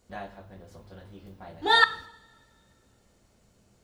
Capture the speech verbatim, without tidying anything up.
ได้ครับเดี๋ยวส่งเจ้าหน้าที่ขึ้นไปนะ